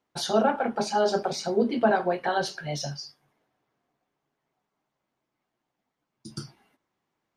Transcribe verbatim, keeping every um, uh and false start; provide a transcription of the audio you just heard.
sorra per passar desapercebut i per aguaitar les preses.